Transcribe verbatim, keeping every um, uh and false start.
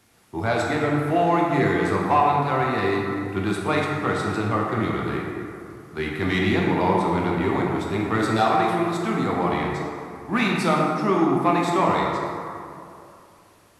who has given four years of voluntary aid to displaced persons in her community. The comedian will also interview interesting personalities from the studio audience, read some true funny stories,